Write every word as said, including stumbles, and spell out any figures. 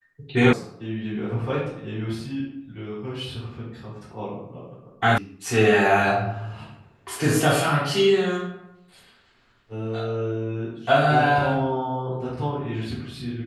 Ok. Il y a eu, il y a eu Everfight, et il y a eu aussi le rush sur Funcraft. Oh là là là là. Ah, c'est euh, c'était ça fait un qui euh... Euh, Euh, Nathan, Nathan, et je sais plus si c'est le